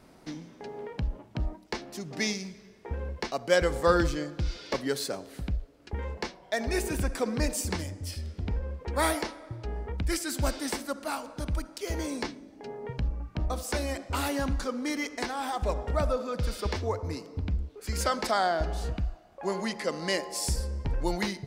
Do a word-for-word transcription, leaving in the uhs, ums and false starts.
To be a better version of yourself. And this is a commencement, right? This is what this is about, the beginning of saying, I am committed and I have a brotherhood to support me. See, sometimes when we commence, when we